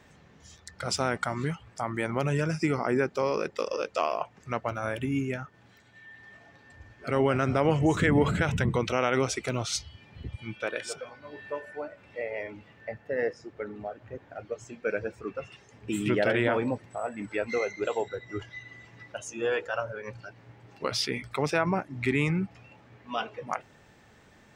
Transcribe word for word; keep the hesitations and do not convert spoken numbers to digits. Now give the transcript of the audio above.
Casa de cambio también. Bueno, ya les digo, hay de todo, de todo, de todo. Una panadería. Pero bueno, andamos busca y busca hasta encontrar algo así que nos interesa. Lo que más me gustó fue eh, este supermarket, algo así, pero es de frutas. Y Frutería. Ya vimos que estaban limpiando verdura por verdura. Así de caras deben estar. Pues sí. ¿Cómo se llama? Green Market. Market.